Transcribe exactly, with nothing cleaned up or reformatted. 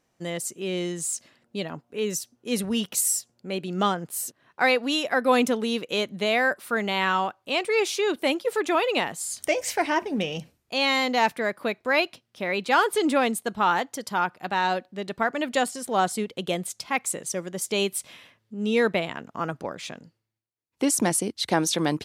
this is, you know, is is weeks, maybe months. All right, we are going to leave it there for now. Andrea Hsu, thank you for joining us. Thanks for having me. And after a quick break, Carrie Johnson joins the pod to talk about the Department of Justice lawsuit against Texas over the state's near ban on abortion. This message comes from N P R.